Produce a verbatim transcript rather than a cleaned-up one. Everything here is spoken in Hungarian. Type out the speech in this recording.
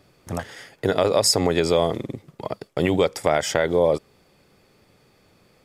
Én azt hiszem, hogy ez a, a nyugat válsága az